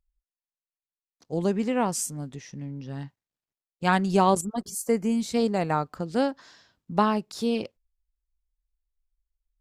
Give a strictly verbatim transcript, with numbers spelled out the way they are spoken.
Olabilir aslında düşününce. Yani yazmak istediğin şeyle alakalı belki